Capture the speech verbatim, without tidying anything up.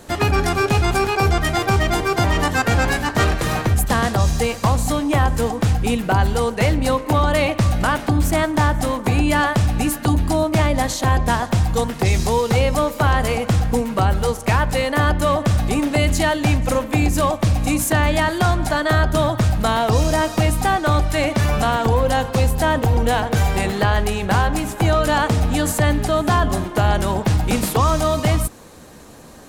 Stanotte ho sognato il ballo del mio cuore, ma tu sei andato via, di stucco mi hai lasciata. Con te volevo fare un ballo scatenato, invece all'improvviso ti sei allontanato. Ma ora questa notte, ma ora questa luna, nell'anima mi sfiora, io sento da lontano il suono del